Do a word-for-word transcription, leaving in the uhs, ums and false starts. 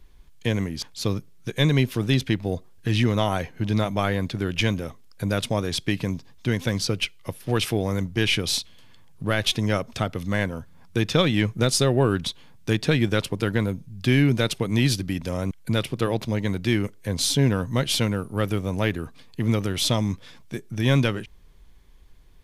enemies. So the enemy for these people is you and I, who did not buy into their agenda. And that's why they speak in doing things such a forceful and ambitious, ratcheting up type of manner. They tell you, that's their words, they tell you that's what they're going to do, that's what needs to be done, and that's what they're ultimately going to do, and sooner, much sooner rather than later, even though there's some, the, the end of it